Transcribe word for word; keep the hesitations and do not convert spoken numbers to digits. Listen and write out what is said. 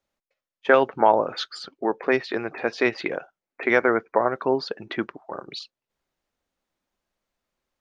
Shelled molluscs were placed in the Testacea, together with barnacles and tube worms.